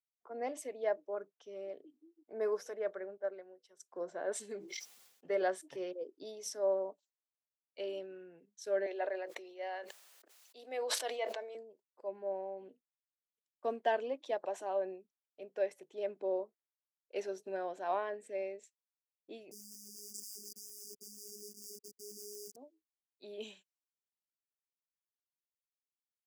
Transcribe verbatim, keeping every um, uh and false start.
Con él sería porque me gustaría preguntarle muchas cosas de las que hizo, em, sobre la relatividad. Y me gustaría también como contarle qué ha pasado en, en todo este tiempo, esos nuevos avances y, ¿no? y